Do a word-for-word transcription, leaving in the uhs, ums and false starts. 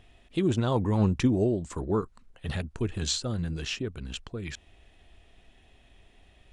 He was now grown too old for work and had put his son in the ship in his place.